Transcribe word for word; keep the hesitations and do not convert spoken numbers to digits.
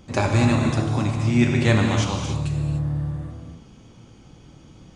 تعبانة وانت تكون كتير بكامل نشاطك.